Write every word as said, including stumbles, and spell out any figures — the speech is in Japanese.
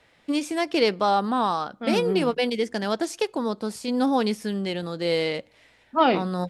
気にしなければ、まあ、便利はうんうん。便利ですかね。私結構もう都心の方に住んでるので、はい。あの、